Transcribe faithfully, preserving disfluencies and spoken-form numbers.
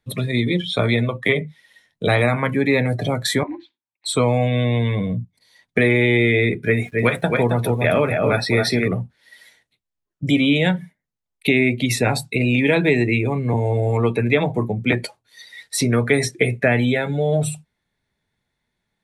nosotros de vivir, sabiendo que la gran mayoría de nuestras acciones son pre- predispuestas por nuestros creadores, por así decirlo. Diría que quizás el libre albedrío no lo tendríamos por completo, sino que es- estaríamos